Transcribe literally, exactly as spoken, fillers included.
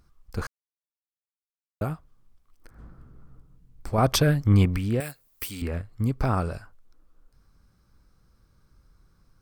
To ch... Płaczę, nie biję, piję, nie palę.